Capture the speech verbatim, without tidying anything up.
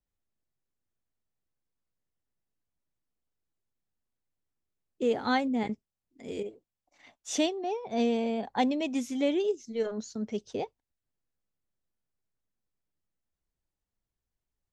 E, aynen. E, şey mi? E, anime dizileri izliyor musun peki?